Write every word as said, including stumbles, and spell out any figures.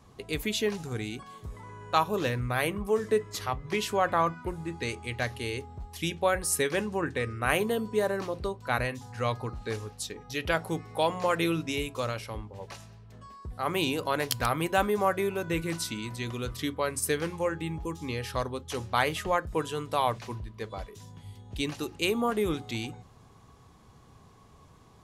Efficient ধরি, তাহলে nine ভোল্টের ছাব্বিশ ওয়াট আউটপুট দিতে এটাকে থ্রি পয়েন্ট সেভেন ভোল্টের নাইন অ্যাম্পিয়ারের মতো কারেন্ট ড্র করতে হচ্ছে, যেটা খুব কম মডিউল দিয়েই করা সম্ভব। আমি অনেক দামি দামি মডিউলও দেখেছি যেগুলো three point seven volt input নিয়ে সর্বোচ্চ বাইশ ওয়াট পর্যন্ত আউটপুট দিতে পারে, কিন্তু এই মডিউলটি